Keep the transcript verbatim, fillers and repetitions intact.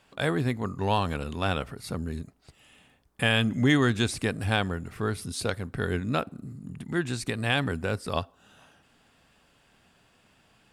Everything went wrong in Atlanta for some reason. And we were just getting hammered the first and second period. Not, we were just getting hammered, that's all.